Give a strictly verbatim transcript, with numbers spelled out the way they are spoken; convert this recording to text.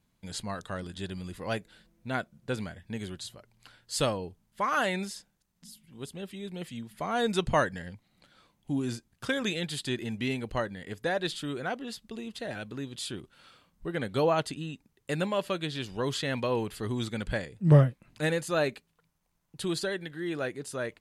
in a smart car legitimately for like not doesn't matter. Niggas rich as fuck. So finds what's meant for you is meant for you. Finds a partner who is clearly interested in being a partner. If that is true, and I just believe Chad, I believe it's true. We're gonna go out to eat, and the motherfuckers just Rochambeau'd for who's gonna pay. Right. And it's like, to a certain degree, like it's like